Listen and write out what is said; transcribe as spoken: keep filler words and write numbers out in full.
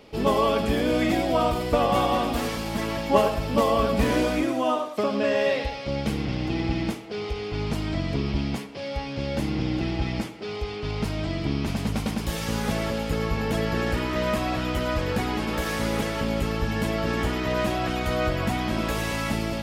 More do you want from? What more do you want from me?